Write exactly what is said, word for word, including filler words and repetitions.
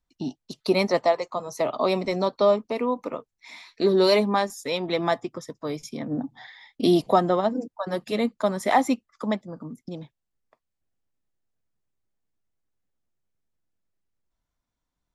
y, y quieren tratar de conocer, obviamente no todo el Perú, pero los lugares más emblemáticos se puede decir, ¿no? Y cuando vas, cuando quieren conocer, ah, sí, coménteme, coménteme, dime.